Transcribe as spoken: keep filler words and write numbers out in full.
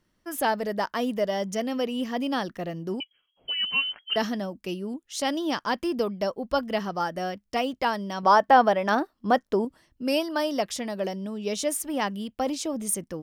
ಎರಡು ಸಾವಿರದ ಐದರ ಜನವರಿ ಹದಿನಾಲ್ಕರಂದು, ಗ್ರಹನೌಕೆಯು ಶನಿಯ ಅತಿದೊಡ್ಡ ಉಪಗ್ರಹವಾದ ಟೈಟಾನ್‌ನ ವಾತಾವರಣ ಮತ್ತು ಮೇಲ್ಮೈ ಲಕ್ಷಣಗಳನ್ನು ಯಶಸ್ವಿಯಾಗಿ ಪರಿಶೋಧಿಸಿತು.